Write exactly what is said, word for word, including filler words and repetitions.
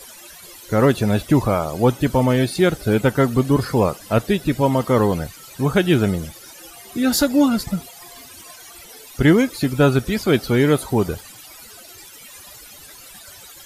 Короче, Настюха, вот типа мое сердце, это как бы дуршлаг, а ты типа макароны. Выходи за меня. Я согласна. Привык всегда записывать свои расходы.